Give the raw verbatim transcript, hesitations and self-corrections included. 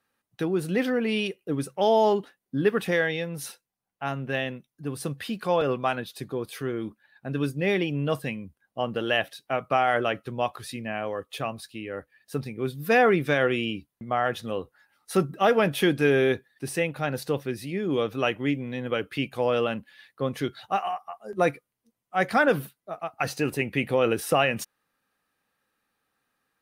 there was literally, it was all libertarians, and then there was some peak oil managed to go through, and there was nearly nothing on the left, a bar like Democracy Now! Or Chomsky or something. It was very, very marginal. So I went through the the same kind of stuff as you, of like reading in about peak oil and going through. I, I, like I kind of I still think peak oil is science.